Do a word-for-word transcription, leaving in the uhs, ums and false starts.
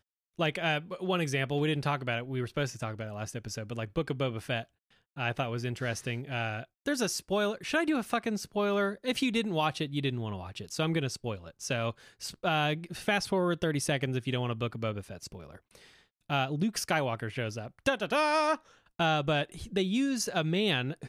Like uh, one example, we didn't talk about it. We were supposed to talk about it last episode, but like Book of Boba Fett, uh, I thought was interesting. Uh, there's a spoiler. Should I do a fucking spoiler? If you didn't watch it, you didn't want to watch it. So I'm going to spoil it. So uh, fast forward thirty seconds if you don't want a Book of Boba Fett spoiler. Uh, Luke Skywalker shows up. Da da da! Uh, but they use a man